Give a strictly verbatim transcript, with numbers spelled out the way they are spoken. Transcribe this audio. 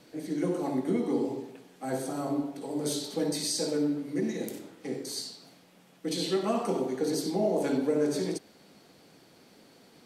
If you look on Google, I found almost twenty-seven million hits, which is remarkable because it's more than Relativity.